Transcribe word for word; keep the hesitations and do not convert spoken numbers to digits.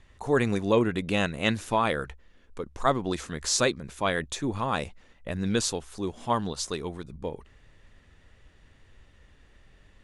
Accordingly loaded again and fired, but probably from excitement fired too high, and the missile flew harmlessly over the boat.